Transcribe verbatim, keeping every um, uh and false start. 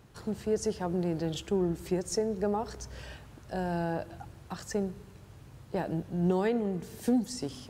achtundvierzig haben die den Stuhl vierzehn gemacht, äh, achtzehn, ja, neunundfünfzig